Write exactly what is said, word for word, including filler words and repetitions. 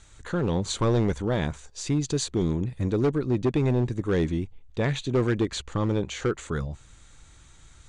The colonel, swelling with wrath, seized a spoon and, deliberately dipping it into the gravy, dashed it over Dick's prominent shirt frill.